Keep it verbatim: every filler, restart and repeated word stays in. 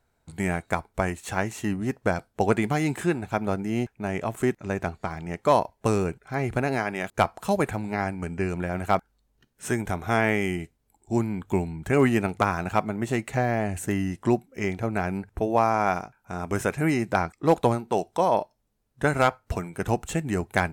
เนี่ยกลับไปใช้ชีวิตแบบปกติมากยิ่งขึ้นนะครับตอนนี้ในออฟฟิศอะไรต่างๆเนี่ยก็เปิดให้พนักงานเนี่ยกลับเข้าไปทำงานเหมือนเดิมแล้วนะครับซึ่งทำให้หุ้นกลุ่มเทคโนโลยีต่างๆนะครับมันไม่ใช่แค่ ซี Group เองเท่านั้นเพราะว่าบริษัทเทคโนโลยีจากโลกตะวันตกก็ได้รับผลกระทบเช่นเดียวกัน